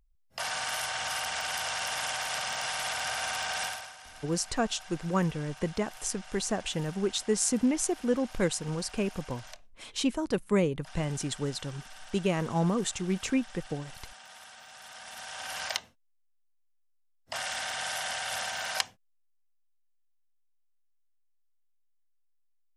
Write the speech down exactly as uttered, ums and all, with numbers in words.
I was touched with wonder at the depths of perception of which this submissive little person was capable. She felt afraid of Pansy's wisdom, began almost to retreat before it.